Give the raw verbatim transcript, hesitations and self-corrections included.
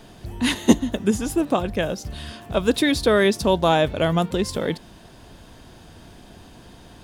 This is the podcast of the true stories told live at our monthly story.